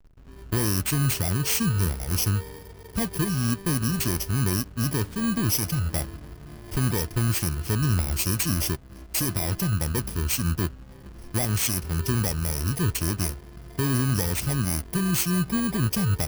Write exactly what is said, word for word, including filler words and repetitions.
为增强信念而生，它可以被理解成为一个分布式账本，通过通讯和密码学技术确保账本的可信度，让系统中的每一个节点都拥有参与更新公共账本